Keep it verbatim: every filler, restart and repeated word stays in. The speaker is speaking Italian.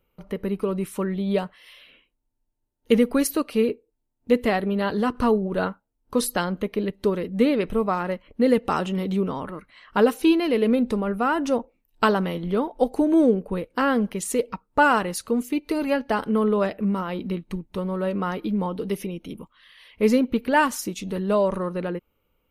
pericolo di follia, ed è questo che determina la paura costante che il lettore deve provare nelle pagine di un horror. Alla fine l'elemento malvagio ha la meglio, o comunque, anche se appare sconfitto, in realtà non lo è mai del tutto, non lo è mai in modo definitivo. Esempi classici dell'horror della letteratura